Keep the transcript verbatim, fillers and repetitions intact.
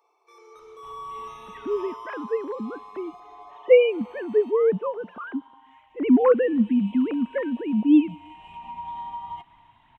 Truly friendly one must be saying friendly words all the time, any more than be doing friendly deeds.